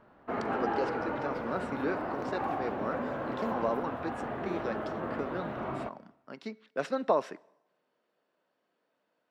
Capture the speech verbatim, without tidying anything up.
Le podcast que vous écoutez en ce moment, c'est le concept numéro un, dans lequel on va avoir une petite thérapie commune ensemble. Okay? La semaine passée,